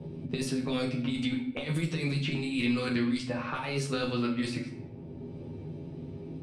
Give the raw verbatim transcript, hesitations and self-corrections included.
This is going to give you everything that you need in order to reach the highest levels of your success.